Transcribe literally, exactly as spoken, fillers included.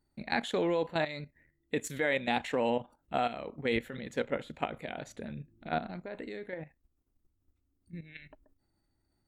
actual role-playing, it's a very natural uh, way for me to approach the podcast, and uh, I'm glad that you agree. Mm-hmm.